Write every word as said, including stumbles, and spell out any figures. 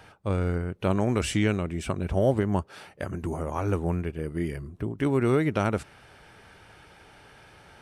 Øh, der er nogen, der siger, når de er sådan lidt hårde ved mig, jamen du har jo aldrig vundet det der V M. Du, det var det jo ikke dig, der...